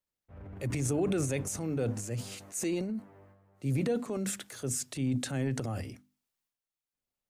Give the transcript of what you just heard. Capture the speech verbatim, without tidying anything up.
Episode sechshundertsechzehn Die Wiederkunft Christi Teil drei